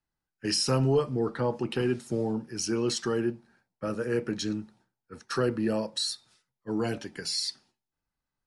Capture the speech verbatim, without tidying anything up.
A somewhat more complicated form is illustrated by the epigyne of "Trabiops aurantiacus".